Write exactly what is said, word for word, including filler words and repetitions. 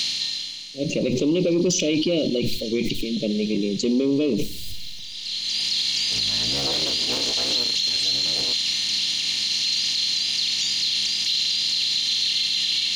Like तुमने कभी कुछ ट्राई किया लाइक वेट गेन करने के लिए जिम में गए?